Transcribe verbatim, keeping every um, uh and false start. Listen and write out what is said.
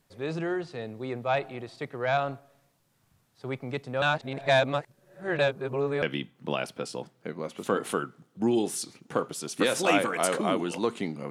as visitors, and we invite you to stick around so we can get to know you. Heavy blast pistol. Heavy blast pistol. For, for rules purposes, for yes, flavor, I, it's I, cool. I was looking, I was